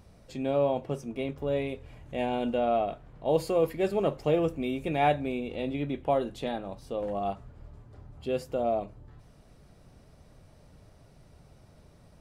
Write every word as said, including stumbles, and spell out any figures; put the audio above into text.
You know, I'll put some gameplay, and uh, also if you guys want to play with me, you can add me and you can be part of the channel. So uh, just uh,